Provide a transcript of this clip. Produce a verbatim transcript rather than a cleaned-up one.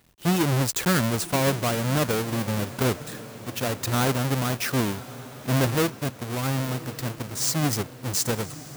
He in his turn was followed by another leading a goat, which I tied under my tree, in the hope that the lion might be tempted to seize it instead of